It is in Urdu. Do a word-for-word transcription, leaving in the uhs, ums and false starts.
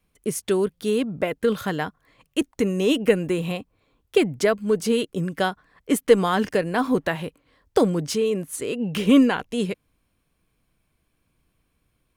اسٹور کے بیت الخلاء اتنے گندے ہیں کہ جب مجھے ان کا استعمال کرنا ہوتا ہے تو مجھے ان سے گھن آتی ہے۔